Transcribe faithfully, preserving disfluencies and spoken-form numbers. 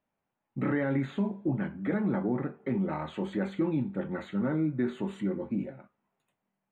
Realizó una gran labor en la Asociación Internacional de Sociología.